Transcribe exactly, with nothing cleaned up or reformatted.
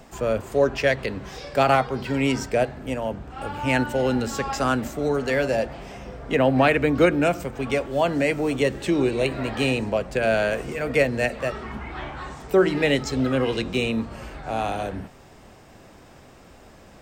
Uh, forecheck and got opportunities, got, you know, a handful in the six on four there that, you know, might have been good enough. If we get one, maybe we get two late in the game. But, uh, you know, again, that, that thirty minutes in the middle of the game, uh,